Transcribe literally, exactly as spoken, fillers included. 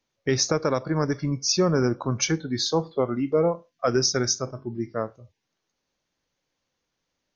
È stata la prima definizione del concetto di software libero ad essere stata pubblicata.